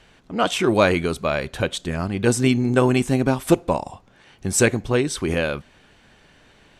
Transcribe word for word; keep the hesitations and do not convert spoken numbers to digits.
I'm not sure why he goes by Touchdown. He doesn't even know anything about football. In second place, we have